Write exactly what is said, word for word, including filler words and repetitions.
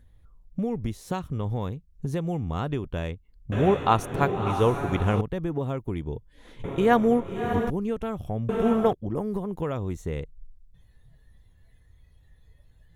মোৰ বিশ্বাস নহয় যে মোৰ মা-দেউতাই মোৰ আস্থাক নিজৰ সুবিধাৰ মতে ব্যৱহাৰ কৰিব। এয়া মোৰ গোপনীয়তাৰ সম্পূৰ্ণ উলংঘন কৰা হৈছে।